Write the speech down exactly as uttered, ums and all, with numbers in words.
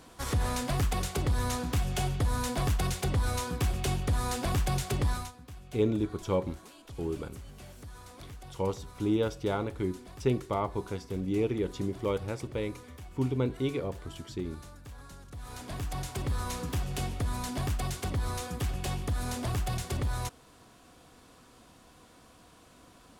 Endelig på toppen, troede man. Trods flere stjernekøb, tænk bare på Christian Vieri og Jimmy Floyd Hasselbank, fulgte man ikke op på succesen.